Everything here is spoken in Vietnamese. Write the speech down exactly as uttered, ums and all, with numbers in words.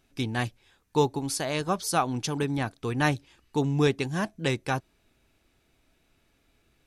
Kỳ này, cô cũng sẽ góp giọng trong đêm nhạc tối nay cùng mười tiếng hát đầy ca